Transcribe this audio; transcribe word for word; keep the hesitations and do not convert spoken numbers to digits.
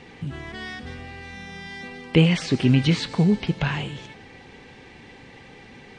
Peço que me desculpe, Pai.